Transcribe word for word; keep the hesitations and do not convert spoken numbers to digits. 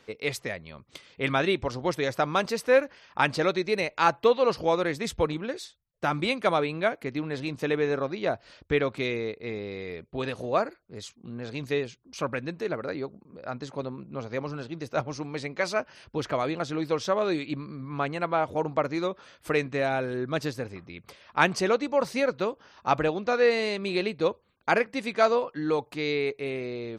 este año. El Madrid, por supuesto, ya está en Manchester. Ancelotti tiene a todos los jugadores disponibles. También Camavinga, que tiene un esguince leve de rodilla, pero que eh, puede jugar. Es un esguince sorprendente, la verdad. Yo antes, cuando nos hacíamos un esguince, estábamos un mes en casa, pues Camavinga se lo hizo el sábado y, y mañana va a jugar un partido frente al Manchester City. Ancelotti, por cierto, a pregunta de Miguelito, ha rectificado lo que eh,